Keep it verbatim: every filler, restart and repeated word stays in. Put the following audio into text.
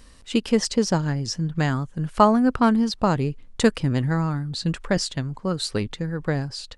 She kissed his eyes and mouth, and falling upon his body, took him in her arms and pressed him closely to her breast.